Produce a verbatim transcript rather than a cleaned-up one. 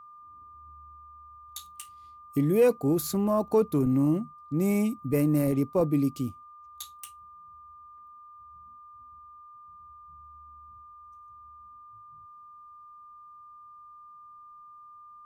Ìlú Èkó súnmọ́ Cotonou ní Benin Rìpọ́bílíkì.